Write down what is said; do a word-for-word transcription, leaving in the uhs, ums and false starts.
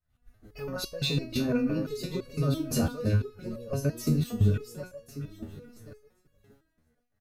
È una specie che generalmente si coltiva sul zampe, dove ragazzini su